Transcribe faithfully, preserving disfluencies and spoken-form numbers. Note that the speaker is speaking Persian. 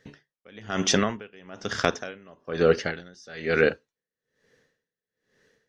ولی همچنان به قیمت خطر ناپایدار کردن سیاره.